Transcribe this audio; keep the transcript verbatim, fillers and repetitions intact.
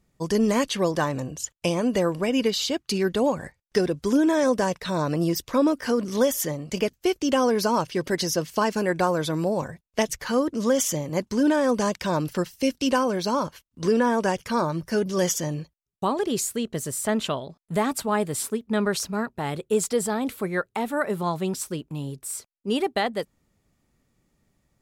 and natural diamonds, and they're ready to ship to your door. Go to Blue Nile dot com and use promo code LISTEN to get fifty dollars off your purchase of five hundred dollars or more. That's code LISTEN at Blue Nile dot com for fifty dollars off. Blue Nile dot com, code LISTEN. Quality sleep is essential. That's why the Sleep Number Smart Bed is designed for your ever-evolving sleep needs. Need a bed that